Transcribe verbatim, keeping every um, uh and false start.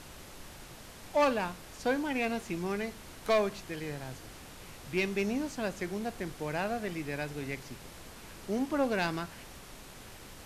Hola, soy Mariana Simone, coach de liderazgo. Bienvenidos a la segunda temporada de Liderazgo y Éxito, un programa